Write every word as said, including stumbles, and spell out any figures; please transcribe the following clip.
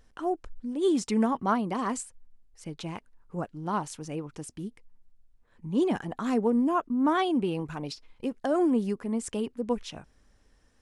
"Oh, please do not mind us," said Jack, who at last was able to speak. "Nina and I will not mind being punished if only you can escape the butcher."